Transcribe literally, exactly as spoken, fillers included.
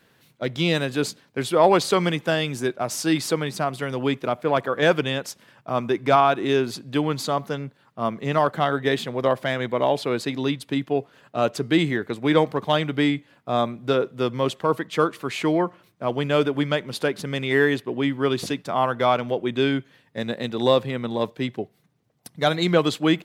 Again, and just there's always so many things that I see so many times during the week that I feel like are evidence um, that God is doing something um, in our congregation with our family, but also as He leads people uh, to be here. Because we don't proclaim to be um, the, the most perfect church for sure. Uh, we know that we make mistakes in many areas, but we really seek to honor God in what we do and, and to love Him and love people. Got an email this week